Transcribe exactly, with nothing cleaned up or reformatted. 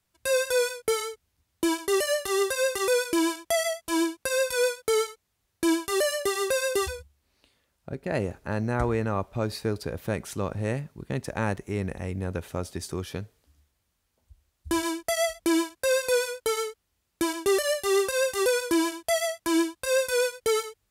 Okay, and now in our post filter effects slot here, we're going to add in another fuzz distortion.